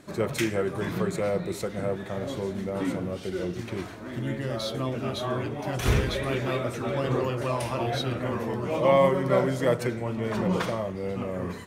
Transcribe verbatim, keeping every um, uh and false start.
Jeff Teague had a great first half, but second half we kind of slowed him down some. I think that was the key. Can you guys smell this? You're in tenth place right now. If you're playing really well, how do you see it going forward? Uh, you know, we just got to take one game at a time, man. Uh,